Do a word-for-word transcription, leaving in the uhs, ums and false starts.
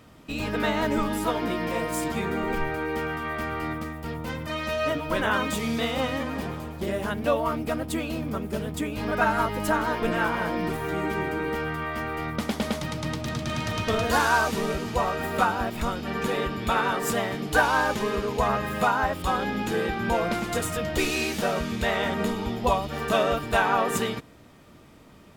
Be the man who's only next to you. And when I'm dreaming, yeah, I know I'm gonna dream, I'm gonna dream about the time when I'm with you. But I would walk five hundred miles, and I would walk five hundred more, just to be the man who walked a thousand.